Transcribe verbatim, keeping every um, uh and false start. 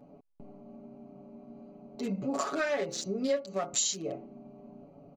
Ты бухаешь? Нет вообще.